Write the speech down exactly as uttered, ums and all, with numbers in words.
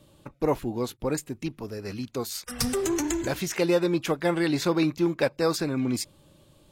prófugos por este tipo de delitos. La Fiscalía de Michoacán realizó veintiún cateos en el municipio